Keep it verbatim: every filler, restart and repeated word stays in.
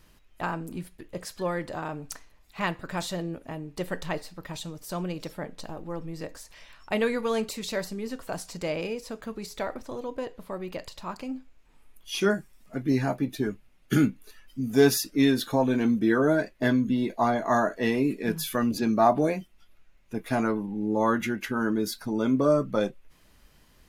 um, you've explored um, hand percussion and different types of percussion with so many different uh, world musics. I know you're willing to share some music with us today, so could we start with a little bit before we get to talking? Sure, I'd be happy to. This is called an mbira, M B I R A. It's mm-hmm. from Zimbabwe. The kind of larger term is kalimba, but